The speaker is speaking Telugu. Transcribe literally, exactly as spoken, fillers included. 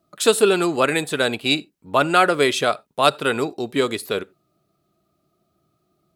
రాక్షసులను వర్ణించడానికి బన్నాడవేష పాత్రను ఉపయోగిస్తారు.